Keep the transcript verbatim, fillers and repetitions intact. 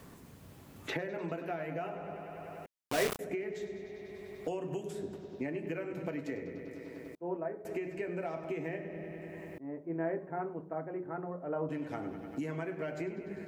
छह नंबर का आएगा लाइफ स्केच और बुक्स यानी ग्रंथ परिचय। तो लाइफ स्केच के अंदर आपके हैं इनायत खान, मुश्ताक अली खान और अलाउद्दीन खान, ये हमारे प्राचीन